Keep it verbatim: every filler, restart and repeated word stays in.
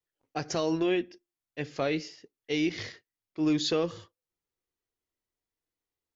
Atalnwyd effaith eich glywsoch.